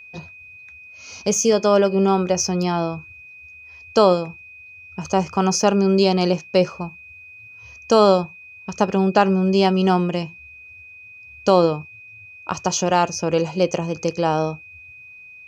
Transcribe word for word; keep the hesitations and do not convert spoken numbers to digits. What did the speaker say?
He sido todo lo que un hombre ha soñado. Todo, hasta desconocerme un día en el espejo. Todo, hasta preguntarme un día mi nombre. Todo, hasta llorar sobre las letras del teclado.